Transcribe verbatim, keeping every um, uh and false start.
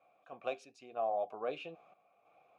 complexity in our operation.